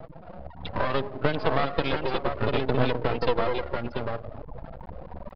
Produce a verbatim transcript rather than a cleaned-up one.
और फ्रेंड से बात कर लेते हैं, बात कर लेते हैं, फ्रेंड से बात फ्रेंड से बात